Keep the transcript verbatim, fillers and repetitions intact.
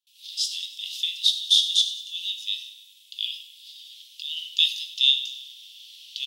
perfeitas condições, como podem ver, tá? Então não perca tempo.